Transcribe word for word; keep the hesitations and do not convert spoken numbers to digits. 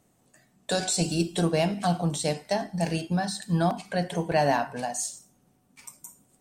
Tot seguit trobem el concepte de ritmes no retrogradables.